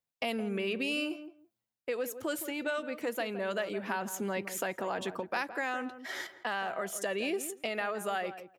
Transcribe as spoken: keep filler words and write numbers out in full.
And maybe it was placebo because I know that you have some like psychological background uh, or studies. And I was like,